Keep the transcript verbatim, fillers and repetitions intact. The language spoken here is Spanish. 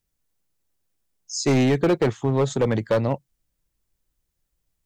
Sí, yo creo que el fútbol sudamericano